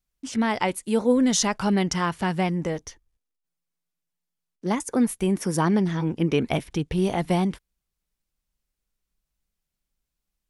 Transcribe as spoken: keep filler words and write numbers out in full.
manchmal als ironischer Kommentar verwendet. Lass uns den Zusammenhang in dem F D P erwähnt